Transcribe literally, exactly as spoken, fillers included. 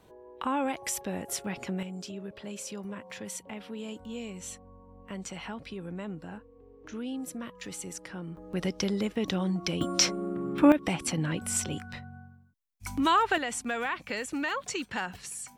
Our experts recommend you replace your mattress every eight years. And to help you remember, Dreams mattresses come with a delivered-on date for a better night's sleep. Marvellous Maracas Melty Puffs.